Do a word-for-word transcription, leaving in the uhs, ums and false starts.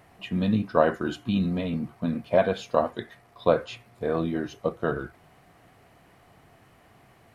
to many drivers being maimed when catastrophic clutch failures occurred.